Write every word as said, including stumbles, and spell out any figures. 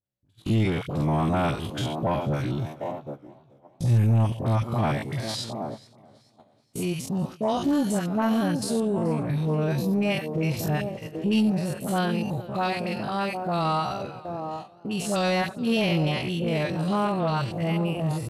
Siirtomaan ajatukset paperille. Ne auttaa kaikessa. Siis osa vähän suuri mulle, jos miettii, että ihmiset saa niinku kaiken aikaa isoja ja pieniä ideoita, harva lähtee niitä